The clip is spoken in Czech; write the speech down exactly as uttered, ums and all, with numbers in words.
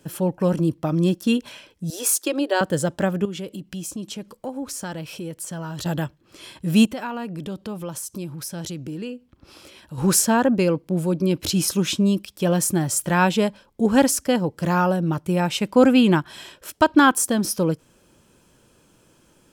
folklorní paměti, jistě mi dáte za pravdu, že i písniček o husarech je celá řada. Víte ale, kdo to vlastně husaři byli? Husar byl původně příslušník tělesné stráže uherského krále Matyáše Korvína v patnáctém století.